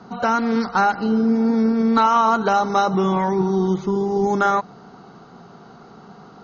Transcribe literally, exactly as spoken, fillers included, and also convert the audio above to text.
أَإِنَّا لَمَبْعُوثُونَ